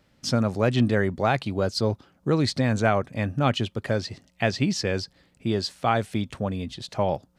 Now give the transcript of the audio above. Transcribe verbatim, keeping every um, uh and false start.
son of legendary Blackie Wetzel, really stands out, and not just because, as he says, he is five feet twenty inches tall.